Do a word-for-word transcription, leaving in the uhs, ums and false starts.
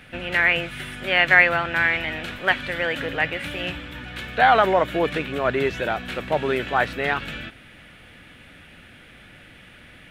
You know, he's yeah very well known and left a really good legacy. Dale had a lot of forward-thinking ideas that are, that are probably in place now.